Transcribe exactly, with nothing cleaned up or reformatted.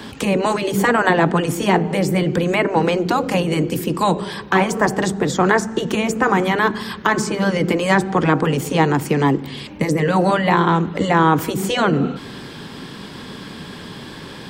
que movilizaron a la policía desde el primer momento, que identificó a estas tres personas y que esta mañana han sido detenidas por la Policía Nacional. Desde luego, la, la afición